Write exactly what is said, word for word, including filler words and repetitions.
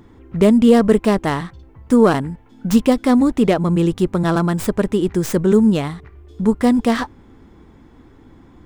Dan dia berkata, "Tuan, jika kamu tidak memiliki pengalaman seperti itu sebelumnya, bukankah